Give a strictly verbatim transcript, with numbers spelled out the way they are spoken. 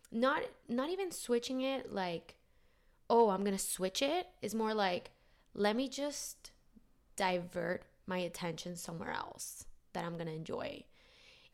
not not even switching it like, oh, I'm going to switch it. It's more like, let me just divert my attention somewhere else that I'm going to enjoy.